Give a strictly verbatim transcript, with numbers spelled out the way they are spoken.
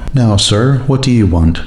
Now, sir, what do you want?